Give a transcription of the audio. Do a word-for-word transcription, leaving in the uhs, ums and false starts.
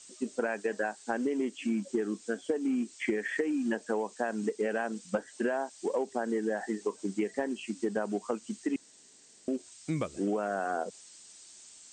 پراگەداخانێکی تێروتەسەلی کێشەی نەتەوەکان لە ئێران بەسترا و ئەو پانێلە حیزبە کوردیەکانیشی تێدا بوو خەڵکی تری و